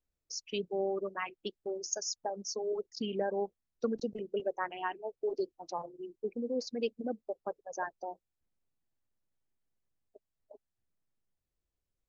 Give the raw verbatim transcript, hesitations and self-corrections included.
History हो, romantic हो, suspense हो, थ्रिलर हो, तो मुझे बिल्कुल बताना यार, मैं वो देखना चाहूंगी क्योंकि मुझे उसमें देखने में बहुत मजा आता है।